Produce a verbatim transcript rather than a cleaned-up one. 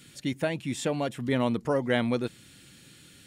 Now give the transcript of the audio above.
Thank you so much for being on the program with us.